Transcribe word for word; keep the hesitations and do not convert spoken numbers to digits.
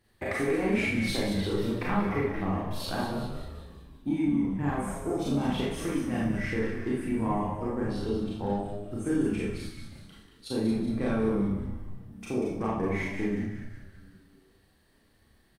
Recreation centres and country clubs, and you have automatic free membership if you are a resident of the villages. So you can go and talk rubbish to